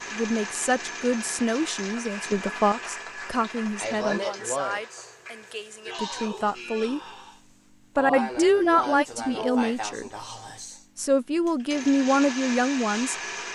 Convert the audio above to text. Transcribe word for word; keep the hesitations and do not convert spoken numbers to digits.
would make such good snowshoes, answered the fox, cocking his head on one side and gazing at the tree thoughtfully. But I do not like to be ill-natured. So if you will give me one of your young ones,